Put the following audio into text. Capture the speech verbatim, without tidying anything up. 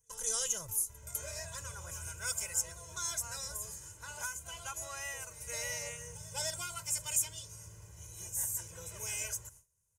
Criollos. Eh, ah, no, no, bueno, no, no lo quieres, señor. Más nos hasta la muerte. La del guagua que se parece a mí. Si los muestro.